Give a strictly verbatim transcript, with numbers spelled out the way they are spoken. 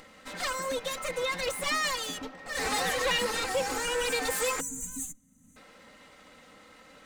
How will we get to the other side? Let's try walking forward in a single...